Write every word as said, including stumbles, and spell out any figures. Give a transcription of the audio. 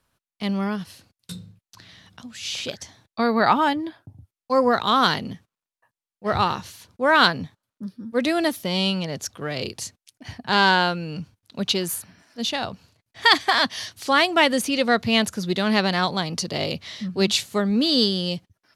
And we're off. Oh, shit. Or we're on. Or we're on. We're off. We're on. Mm-hmm. We're doing a thing, and it's great. Um, which is the show. Flying by the seat of our pants because we don't have an outline today, mm-hmm. which for me